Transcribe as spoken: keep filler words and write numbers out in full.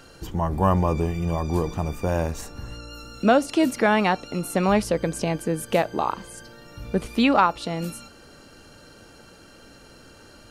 It's my grandmother, you know, I grew up kind of fast. Most kids growing up in similar circumstances get lost, with few options